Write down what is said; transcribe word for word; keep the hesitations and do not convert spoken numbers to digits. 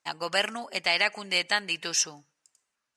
gobernu eta erakundeetan dituzu.